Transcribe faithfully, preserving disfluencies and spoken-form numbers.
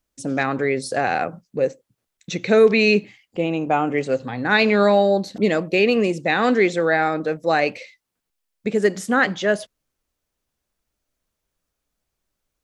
some boundaries uh, with Jacoby, gaining boundaries with my nine-year-old, you know, gaining these boundaries around of like, because it's not just